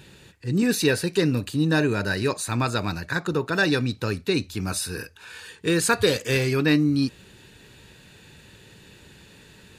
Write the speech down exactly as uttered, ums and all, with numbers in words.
ニュースや世間の気になる話題を様々な角度から読み解いていきます。えー、さて、えー、よねんに